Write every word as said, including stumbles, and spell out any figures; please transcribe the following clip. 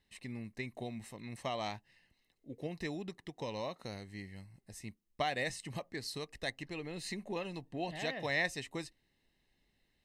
acho que não tem como não falar. O conteúdo que tu coloca, Vivian, assim, parece de uma pessoa que tá aqui pelo menos cinco anos no Porto, é. já conhece as coisas.